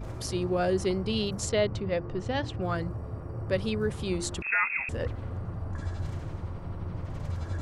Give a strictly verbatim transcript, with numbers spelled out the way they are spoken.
He was indeed said to have possessed one, but he refused to it.